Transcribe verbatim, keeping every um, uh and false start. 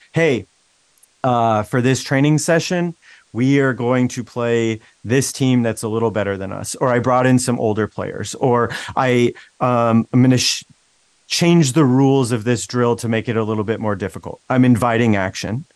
Hey, uh, for this training session, we are going to play this team that's a little better than us. Or I brought in some older players. Or I, um, I'm going to sh- change the rules of this drill to make it a little bit more difficult. I'm inviting action.